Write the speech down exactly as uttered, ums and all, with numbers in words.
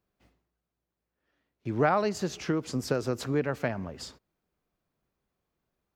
He rallies his troops and says, let's go get our families.